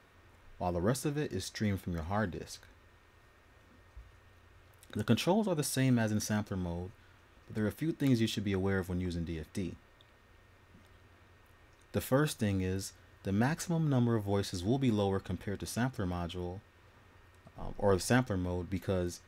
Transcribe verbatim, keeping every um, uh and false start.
while the rest of it is streamed from your hard disk. The controls are the same as in sampler mode, but there are a few things you should be aware of when using D F D. The first thing is the maximum number of voices will be lower compared to sampler module um, or sampler mode, because